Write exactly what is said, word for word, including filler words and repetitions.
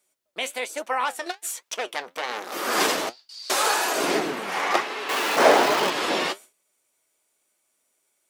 Mister Super Awesomeness, take him down.